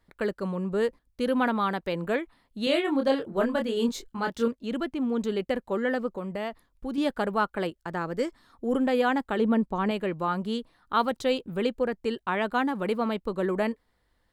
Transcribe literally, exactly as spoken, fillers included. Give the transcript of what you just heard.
நாட்களுக்கு முன்பு திருமணமான பெண்கள் ஏழு முதல் ஒன்பது இன்ச் மற்றும் இருபத்தி மூன்று லிட்டர் கொள்ளளவு கொண்ட புதிய கர்வாக்களை அதாவது உருண்டையான களிமண் பானைகள் வாங்கி அவற்றை வெளிப்புறத்தில் அழகான வடிவமைப்புகளுடன்